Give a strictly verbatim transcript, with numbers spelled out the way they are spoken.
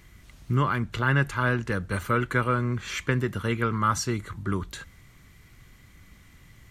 Nur ein kleiner Teil der Bevölkerung spendet regelmäßig Blut.